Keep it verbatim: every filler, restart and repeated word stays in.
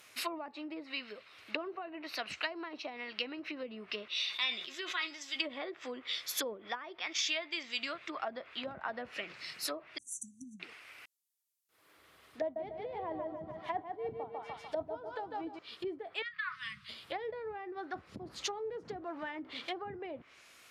for watching this video. Don't forget to subscribe my channel Gaming Fever U K, and if you find this video helpful, so like and share this video to other your other friends. So the Deathly Hallows has three parts. The first of which is the Elder Wand. Elder Wand was the strongest ever wand ever made.